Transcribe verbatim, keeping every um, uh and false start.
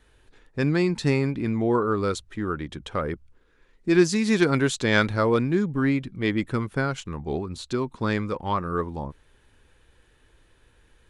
and maintained in more or less purity to type, it is easy to understand how a new breed may become fashionable and still claim the honor of long.